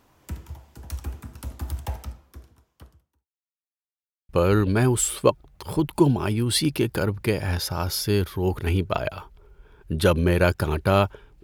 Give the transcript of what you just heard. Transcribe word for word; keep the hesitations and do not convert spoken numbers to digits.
پر میں اس وقت خود کو مایوسی کے کرب کے احساس سے روک نہیں پایا جب میرا کانٹا